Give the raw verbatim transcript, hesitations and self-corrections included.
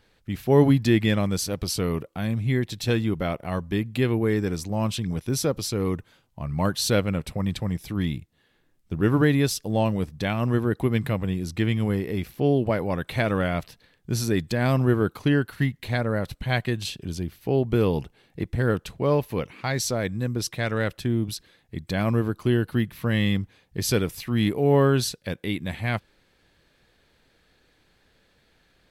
Before we dig in on this episode, I am here to tell you about our big giveaway that is launching with this episode on March seventh of twenty twenty-three. The River Radius, along with Downriver Equipment Company, is giving away a full whitewater cataract. This is a Downriver Clear Creek cataract package. It is a full build, a pair of twelve-foot high-side Nimbus cataract tubes, a Downriver Clear Creek frame, a set of three oars at eight and a half.